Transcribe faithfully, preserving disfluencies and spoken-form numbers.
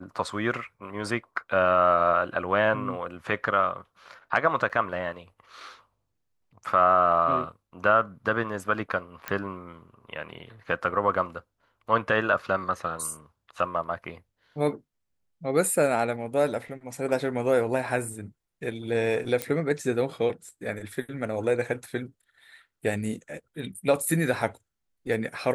التصوير، الميوزك، آه الالوان مم. والفكره، حاجه متكامله يعني. ف أيوة. ده ده بالنسبه لي كان فيلم، يعني كانت تجربه جامده. وانت ايه الافلام مثلا سمع معاك ايه؟ هو هو بس أنا على موضوع الافلام المصريه ده، عشان الموضوع والله يحزن. ال- الافلام ما بقتش زي زمان خالص. يعني الفيلم، انا والله دخلت فيلم، يعني لقطتين يضحكوا، يعني